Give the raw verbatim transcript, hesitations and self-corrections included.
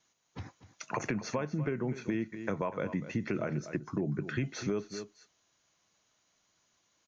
Auf dem zweiten Bildungsweg erwarb er die Titel eines Diplom-Betriebswirts.